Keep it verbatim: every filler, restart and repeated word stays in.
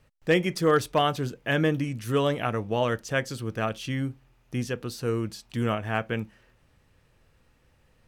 Thank you to our sponsors, M and D Drilling out of Waller, Texas. Without you, these episodes do not happen.